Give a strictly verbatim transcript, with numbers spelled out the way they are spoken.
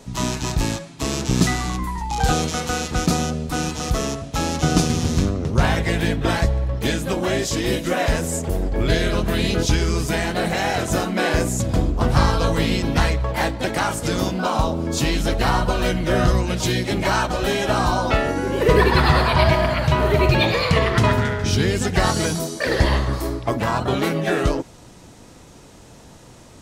Raggedy black is the way she dressed, little green shoes and her hair's a mess. On Halloween night at the costume ball, she's a gobbling girl and she can gobble it all. She's a goblin, a gobbling girl.